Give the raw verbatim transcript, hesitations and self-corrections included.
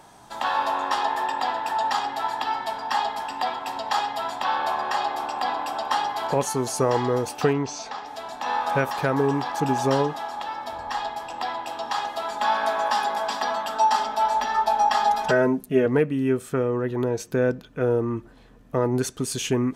Also some uh, strings have come into the song. And yeah, maybe you've uh, recognized that um, on this position